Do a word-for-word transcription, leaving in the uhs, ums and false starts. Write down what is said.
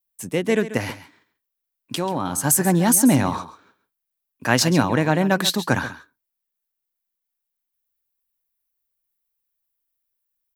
出てるって。今日はさすがに休めよ。会社には俺が連絡しとくから。